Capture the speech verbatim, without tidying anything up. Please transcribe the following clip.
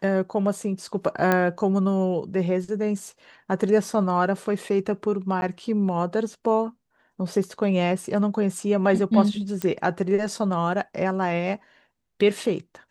Ah, como assim, desculpa, ah, como no The Residence, a trilha sonora foi feita por Mark Mothersbaugh. Não sei se tu conhece, eu não conhecia, mas eu posso te Uhum. dizer, a trilha sonora, ela é perfeita.